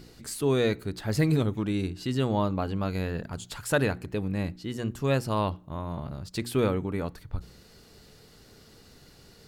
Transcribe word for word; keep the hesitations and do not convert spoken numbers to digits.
엑소의 그 잘생긴 얼굴이 시즌 일 마지막에 아주 작살이 났기 때문에 시즌 이에서 어, 직소의 얼굴이 어떻게 바